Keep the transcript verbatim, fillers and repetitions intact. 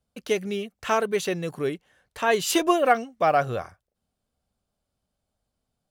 बे केकनि थार बेसेननिख्रुइ थाइसेबो रां बारा होआ!